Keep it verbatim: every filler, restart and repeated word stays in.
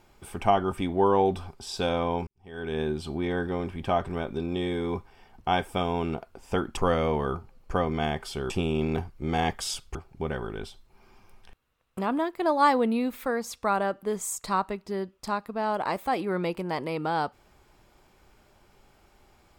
photography world. So here it is. We are going to be talking about the new iPhone thirteen Pro or Pro Max or thirteen Max, whatever it is. I'm not going to lie, when you first brought up this topic to talk about, I thought you were making that name up.